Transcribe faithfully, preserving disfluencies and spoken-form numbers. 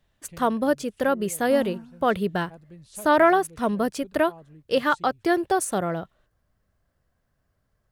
ସ୍ତମ୍ଭଚିତ୍ର ବିଷୟରେ ପଢ଼ିବା। ସରଳ ସ୍ତମ୍ଭଚିତ୍ର, ଏହା ଅତ୍ୟନ୍ତ ସରଳ।